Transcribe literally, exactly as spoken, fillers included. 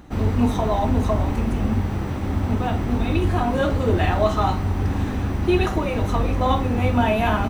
หนูขอร้องหนูขอร้องจริงๆหนูแบบหนูไม่มีทางเลือกอื่นแล้วอะค่ะพี่ไปคุยกับเขาอีกรอบนึงได้ไหมอะ